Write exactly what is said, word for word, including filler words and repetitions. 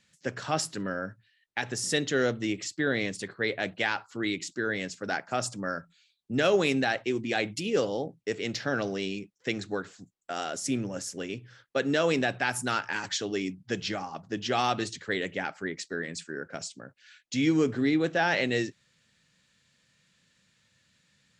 the customer at the center of the experience to create a gap-free experience for that customer, knowing that it would be ideal if internally things worked uh, seamlessly, but knowing that that's not actually the job. The job is to create a gap-free experience for your customer. Do you agree with that? And is